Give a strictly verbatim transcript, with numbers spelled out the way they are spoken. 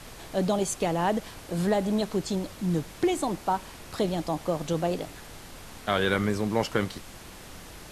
dans l'escalade. Vladimir Poutine ne plaisante pas, prévient encore Joe Biden. Alors il y a la Maison Blanche quand même qui